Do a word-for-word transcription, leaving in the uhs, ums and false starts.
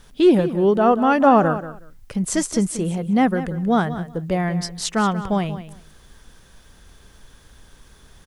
He had ruled out my daughter. Consistency had never been one of the Baron's strong points.